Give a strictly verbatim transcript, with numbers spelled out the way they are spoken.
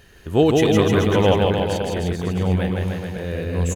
Voce, Voce giornalistica, il cognome eh, non